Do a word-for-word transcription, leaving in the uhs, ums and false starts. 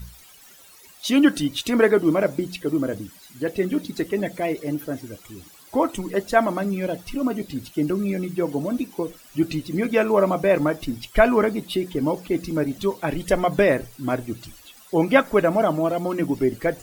Chieng' jotich timrega dwe mar abich ka dwe mar abich. Jatend jotich e Kenya kae en Francis Atwoli. KOTU e chama mang'iyo ratiro ma jotich kendo ng'iyo ni jogo mondiko jotich miyogi alwora maber mar tich kaluwore gi chike ma oketi marito arita maber mar jotich. Onge akweda moro amora monego bed ka